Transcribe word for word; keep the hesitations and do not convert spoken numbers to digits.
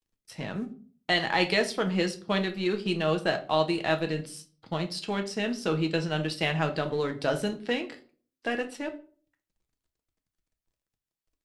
It's him. And I guess from his point of view, he knows that all the evidence points towards him, so he doesn't understand how Dumbledore doesn't think that it's him.